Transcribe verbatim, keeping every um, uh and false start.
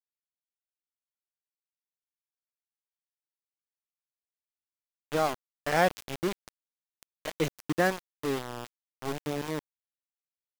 Ya eğer biri eskiden e, oyunu